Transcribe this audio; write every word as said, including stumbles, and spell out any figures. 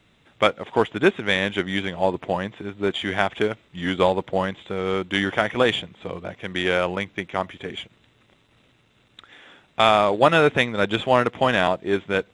But of course the disadvantage of using all the points is that you have to use all the points to do your calculation, so that can be a lengthy computation. Uh, one other thing that I just wanted to point out is that